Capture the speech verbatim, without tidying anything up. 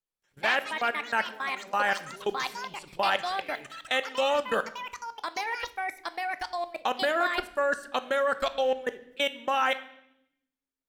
That's why we're not going to rely on global food supply chain and longer. America first, America only. America first, America only. In my